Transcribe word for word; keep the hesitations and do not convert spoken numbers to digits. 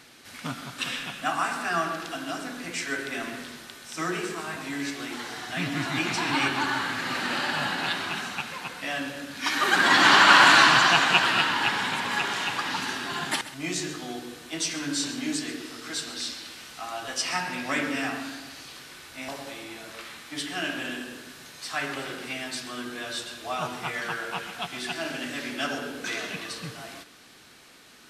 Now, I found another picture of him thirty-five years later, eighteen eighty. And musical instruments and music for Christmas uh, that's happening right now. And he, uh, he was kind of in a tight leather pants, leather vest, wild hair. He was kind of in a heavy metal band, I guess, at night.